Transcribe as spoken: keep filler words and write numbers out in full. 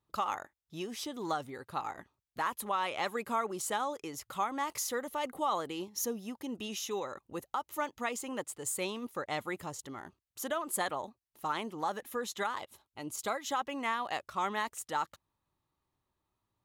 Car, you should love your car. That's why every car we sell is CarMax certified quality, so you can be sure with upfront pricing that's the same for every customer. So don't settle. Find love at first drive and start shopping now at CarMax dot com.